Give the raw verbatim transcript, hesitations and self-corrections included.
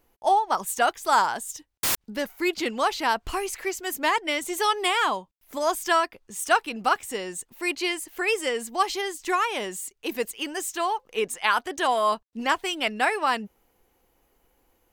All while stocks last. The Fridge and Washer post-Christmas madness is on now. Floor stock, stock in boxes, fridges, freezers, washers, dryers. If it's in the store, it's out the door. Nothing and no one